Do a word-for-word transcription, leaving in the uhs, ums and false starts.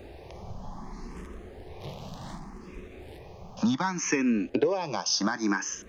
にばん線ドアが閉まります。